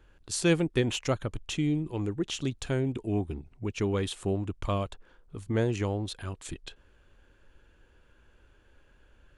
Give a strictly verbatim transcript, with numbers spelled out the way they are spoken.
The servant then struck up a tune on the richly toned organ, which always formed a part of Mangins' outfit.